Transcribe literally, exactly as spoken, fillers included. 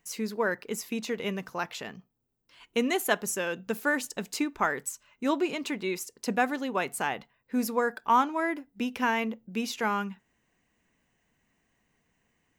whose work is featured in the collection. In this episode, the first of two parts, you'll be introduced to Beverly Whiteside, whose work Onward, Be Kind, Be Strong,